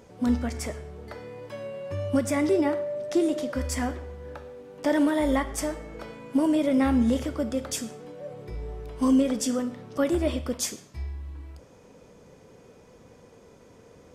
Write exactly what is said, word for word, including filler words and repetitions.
मन पर्छ। म जान्दिनँ के लेखेको छ, तर मलाई लाग्छ म मेरो नाम लेखेको देख्छु। म मेरो जीवन पढिरहेको छु।